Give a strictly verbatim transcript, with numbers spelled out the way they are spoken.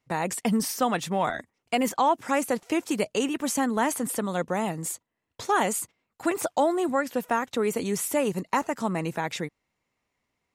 bags, and so much more. And is all priced at fifty to eighty percent less than similar brands. Plus, Quince only works with factories that use safe and ethical manufacturing.